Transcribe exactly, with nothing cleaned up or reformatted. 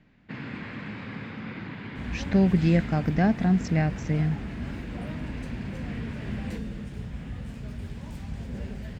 Что, где, когда трансляции.